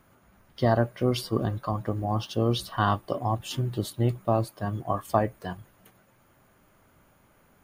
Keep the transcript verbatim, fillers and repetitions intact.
Characters who encounter monsters have the option to sneak past them or fight them.